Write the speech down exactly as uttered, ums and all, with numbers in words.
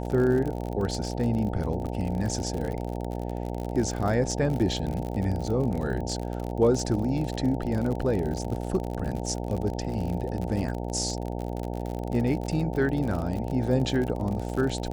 third or sustaining pedal became necessary. His highest ambition, in his own words, was to leave to piano players the footprints of attained advance. In eighteen thirty-nine, he ventured on the first